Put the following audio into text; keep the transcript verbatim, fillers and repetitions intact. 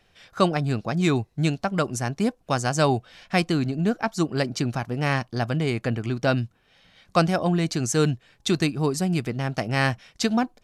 Không ảnh hưởng quá nhiều nhưng tác động gián tiếp qua giá dầu hay từ những nước áp dụng lệnh trừng phạt với Nga là vấn đề cần được lưu tâm. Còn theo ông Lê Trường Sơn, Chủ tịch Hội Doanh nghiệp Việt Nam tại Nga, trước mắt